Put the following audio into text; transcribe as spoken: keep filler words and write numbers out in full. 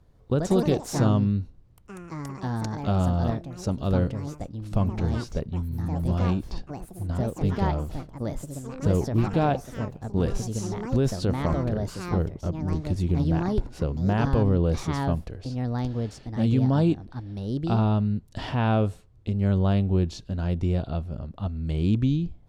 Let's, Let's look, look at some uh, uh, some other functors that you might not think of. Lists. So we've got lists. Lists are functors because you can map. So map over lists is functors. In your language, an now you might a maybe um, have in your language an idea of um, a maybe.